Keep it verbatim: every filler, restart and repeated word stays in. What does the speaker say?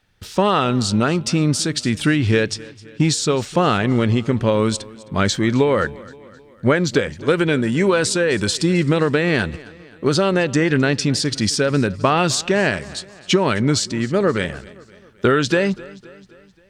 Fonz's nineteen sixty-three hit, He's So Fine, when he composed My Sweet Lord. Wednesday, Living in the U S A, the Steve Miller Band. It was on that date in nineteen sixty-seven that Boz Scaggs joined the Steve Miller Band. Thursday,